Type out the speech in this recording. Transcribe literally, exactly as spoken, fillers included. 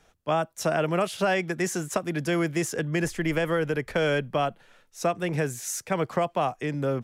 But, uh, and we're not saying that this is something to do with this administrative error that occurred, but something has come a cropper in the